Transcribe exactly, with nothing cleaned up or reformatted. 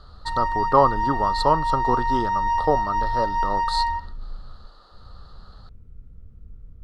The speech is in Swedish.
Lyssna på Daniel Johansson som går igenom kommande helgdags